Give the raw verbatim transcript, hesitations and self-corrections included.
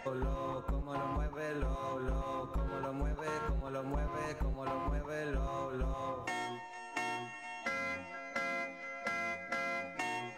Lo, como lo mueve, lo, lo, como lo mueve, como lo mueve, como lo mueve, lo, lo.